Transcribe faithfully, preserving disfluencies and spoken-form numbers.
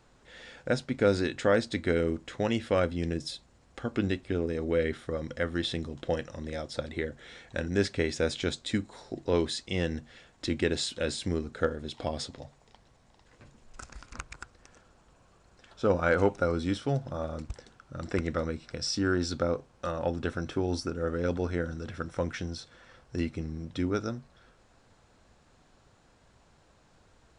That's because it tries to go twenty-five units perpendicularly away from every single point on the outside here. And in this case, that's just too close in to get a, as smooth a curve as possible. So I hope that was useful. Uh, I'm thinking about making a series about uh, all the different tools that are available here and the different functions that you can do with them.